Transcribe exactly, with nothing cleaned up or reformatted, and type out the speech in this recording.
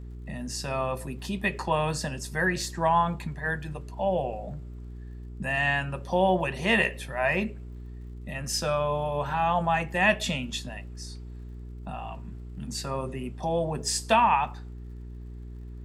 And so if we keep it close and it's very strong compared to the pole, then the pole would hit it, right? And so how might that change things? Um, and so the pole would stop